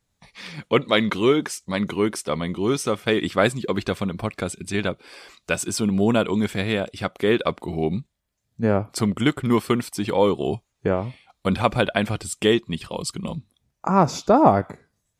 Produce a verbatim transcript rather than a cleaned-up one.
Und mein grögst, mein grögster, mein größter Fail, ich weiß nicht, ob ich davon im Podcast erzählt habe, das ist so einen Monat ungefähr her, ich habe Geld abgehoben, ja. Zum Glück nur fünfzig Euro, ja. Und habe halt einfach das Geld nicht rausgenommen. Ah, stark.